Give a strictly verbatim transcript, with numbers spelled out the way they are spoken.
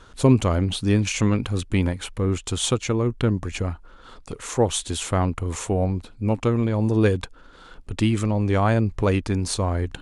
Sometimes the instrument has been exposed to such a low temperature that frost is found to have formed not only on the lid, but even on the iron plate inside.